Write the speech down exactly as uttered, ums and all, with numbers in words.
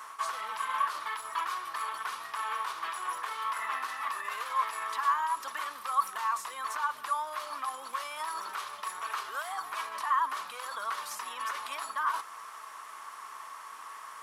times have been rough now since I don't know when. Every time I get up, seems to get knocked.